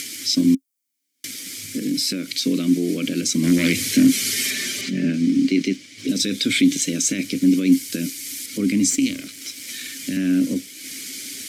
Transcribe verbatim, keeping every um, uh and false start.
som sökt sådan vård eller som har varit det, det, alltså jag törs inte säga säkert, men det var inte organiserat. Och